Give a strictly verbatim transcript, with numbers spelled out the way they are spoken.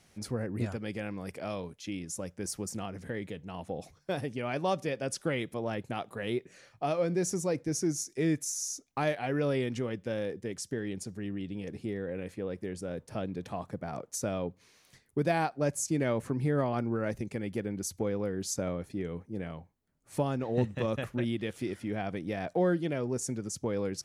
where I read yeah. them again, I'm like, oh, geez, like this was not a very good novel. You know, I loved it. That's great, but like not great. Uh, and this is like, this is, it's, I, I really enjoyed the the experience of rereading it here. And I feel like there's a ton to talk about. So with that, let's, you know, from here on, we're, I think, going to get into spoilers. So if you, you know, fun old book, read if, if you haven't yet, or, you know, listen to the spoilers.